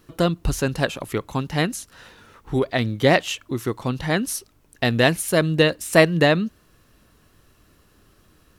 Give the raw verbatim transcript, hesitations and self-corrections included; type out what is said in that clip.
certain percentage of your contents who engage with your contents, and then send, the, send them